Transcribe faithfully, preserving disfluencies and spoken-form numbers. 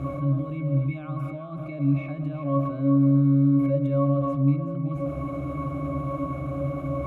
اضرب بعصاك الحجر فانفجرت منه